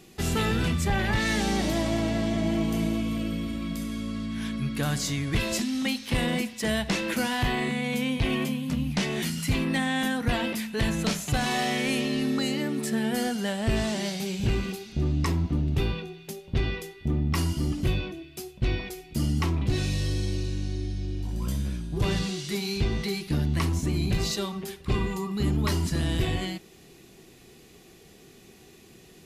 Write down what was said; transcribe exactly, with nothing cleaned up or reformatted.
ก็ชีวิตฉันไม่เคยเจอใครที่น่ารักและสดใสเหมือนเธอเลยวันดีดีก็แต่งสีชมพูเหมือนวันเธอ